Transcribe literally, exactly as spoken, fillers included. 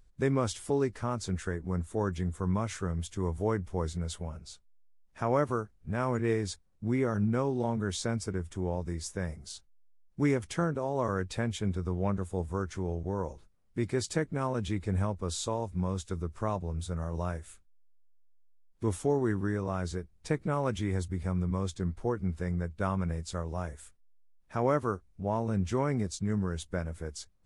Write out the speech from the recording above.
They must fully concentrate when foraging for mushrooms to avoid poisonous ones. However, nowadays, we are no longer sensitive to all these things. We have turned all our attention to the wonderful virtual world, because technology can help us solve most of the problems in our life. Before we realize it, technology has become the most important thing that dominates our life. However, while enjoying its numerous benefits,